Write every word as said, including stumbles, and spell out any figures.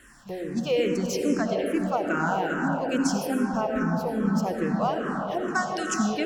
이게 이제 지금까지는 피파가 한국의 지상파 방송사들과 한반도 중계